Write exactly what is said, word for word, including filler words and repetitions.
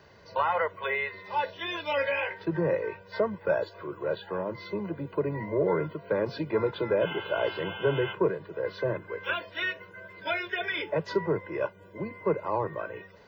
Louder, please. A cheeseburger! Today, some fast food restaurants seem to be putting more into fancy gimmicks and advertising than they put into their sandwich. That's it! What is the meat? At Suburbia, we put our money